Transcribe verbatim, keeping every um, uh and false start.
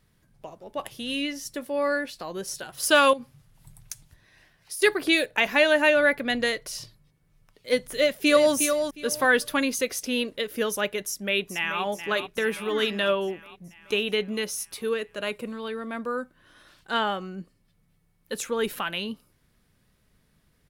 blah, blah, blah. He's divorced, all this stuff. So, super cute. I highly, highly recommend it. It, it feels, it feels, as far as twenty sixteen, it feels like it's made, it's now. made now. Like, there's now. really no now. datedness to it that I can really remember. Um, it's really funny.